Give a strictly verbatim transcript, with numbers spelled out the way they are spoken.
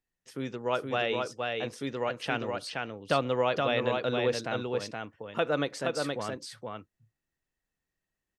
through the right through ways the right way and through the right channels, the right channels, done the right done way, the right and a, way a lawyer standpoint. standpoint. Hope that makes sense. Hope that makes one. sense. One.